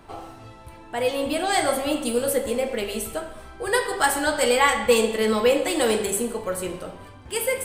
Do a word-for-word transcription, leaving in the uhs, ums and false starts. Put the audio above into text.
Para el invierno de dos mil veintiuno se tiene previsto una ocupación hotelera de entre noventa y noventa y cinco por ciento. ¿Qué se